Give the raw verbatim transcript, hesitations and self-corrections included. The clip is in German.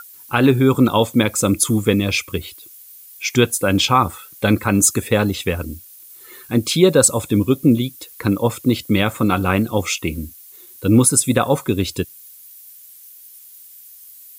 Alle hören aufmerksam zu, wenn er spricht. Stürzt ein Schaf, dann kann es gefährlich werden. Ein Tier, das auf dem Rücken liegt, kann oft nicht mehr von allein aufstehen. Dann muss es wieder aufgerichtet.